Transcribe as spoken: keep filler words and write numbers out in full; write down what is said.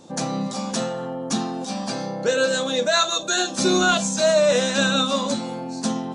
better than we've ever been to ourselves.